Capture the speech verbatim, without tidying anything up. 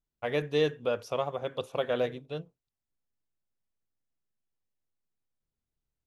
الحاجات ديت بقى بصراحة بحب اتفرج عليها جدا.